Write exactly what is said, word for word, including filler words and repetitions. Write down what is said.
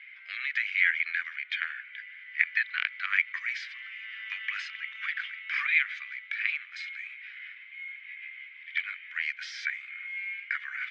only to hear he never returned, and did not die gracefully, though blessedly quickly, prayerfully, painlessly. He did not breathe the same ever after.